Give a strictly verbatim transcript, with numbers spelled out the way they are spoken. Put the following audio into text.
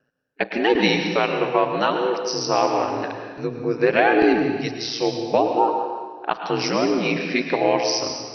Akken ad yeffer lbaḍna ur ttẓarren, deg udrar ideg i d-tṣubbeḍ aqjun yif-ik ɣur-sen.